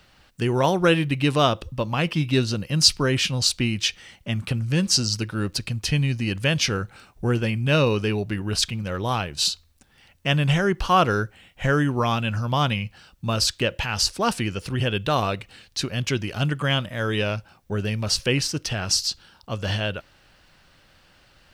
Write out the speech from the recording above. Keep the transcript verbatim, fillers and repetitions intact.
They were all ready to give up, but Mikey gives an inspirational speech and convinces the group to continue the adventure where they know they will be risking their lives. And in Harry Potter, Harry, Ron, and Hermione must get past Fluffy, the three-headed dog, to enter the underground area where they must face the tests of the head